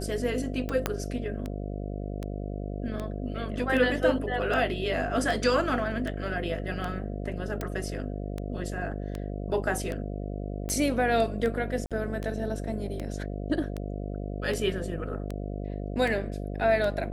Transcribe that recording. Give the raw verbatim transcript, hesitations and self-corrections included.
O sea, hacer ese tipo de cosas que yo no. No, no, yo bueno, creo que tampoco tema. Lo haría. O sea, yo normalmente no lo haría. Yo no tengo esa profesión o esa vocación. Sí, pero yo creo que es peor meterse a las cañerías. Pues sí, eso sí es verdad. Bueno, a ver, otra.